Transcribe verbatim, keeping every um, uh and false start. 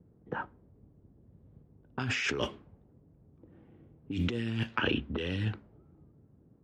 Tak. A šlo. Jde a jde.